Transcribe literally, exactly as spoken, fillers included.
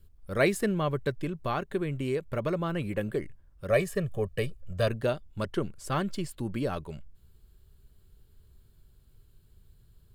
ரைஸென் மாவட்டத்தில் பார்க்க வேண்டிய பிரபலமான இடங்கள் ரைஸென் கோட்டை, தர்கா மற்றும் சாஞ்சி ஸ்தூபி ஆகும்.